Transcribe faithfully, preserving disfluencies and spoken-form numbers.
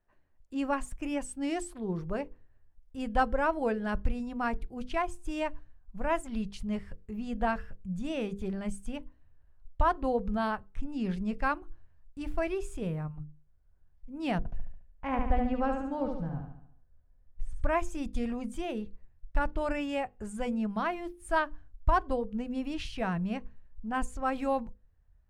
и воскресные службы и добровольно принимать участие в различных видах деятельности, подобно книжникам и фарисеям? Нет, это невозможно. Спросите людей, которые занимаются подобными вещами на своем